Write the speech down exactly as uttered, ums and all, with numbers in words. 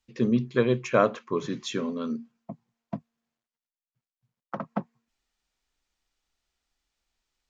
mittlere Chartpositionen.